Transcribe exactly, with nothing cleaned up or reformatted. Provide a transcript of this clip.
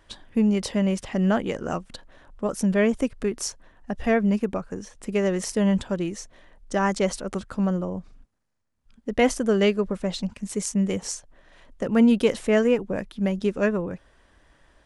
whom the attorneys had not yet loved, brought some very thick boots, a pair of knickerbockers, together with Stone and Toddy's Digest of the Common Law. The best of the legal profession consists in this, that when you get fairly at work you may give over work.